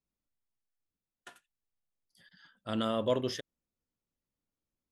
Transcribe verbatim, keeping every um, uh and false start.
انا برضو